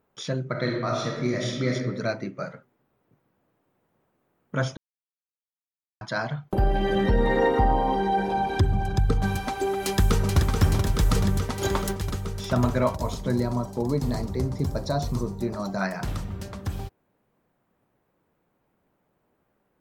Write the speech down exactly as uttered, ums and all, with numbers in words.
કુશલ પટેલ પાસેથી એસબીએસ ગુજરાતી પર પ્રશ્ન ચાર. સમગ્ર ઓસ્ટ્રેલિયામાં કોવિડ નાઇન્ટીન થી પચાસ મૃત્યુ નોંધાયા.